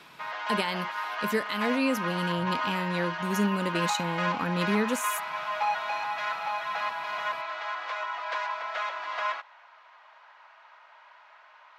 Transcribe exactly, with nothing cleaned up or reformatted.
Again, if your energy is waning and you're losing motivation, or maybe you're just